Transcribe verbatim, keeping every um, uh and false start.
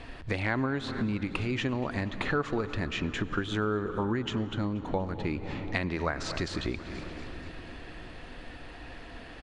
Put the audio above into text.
The hammers need occasional and careful attention to preserve original tone quality and elasticity.